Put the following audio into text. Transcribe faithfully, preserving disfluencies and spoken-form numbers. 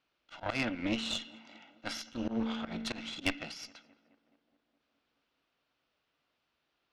freue mich, dass du heute hier bist.